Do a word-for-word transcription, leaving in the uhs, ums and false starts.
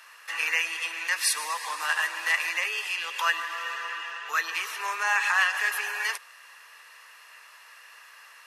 إليه النفس واطمأن إليه القلب والإثم ما حاك في النفس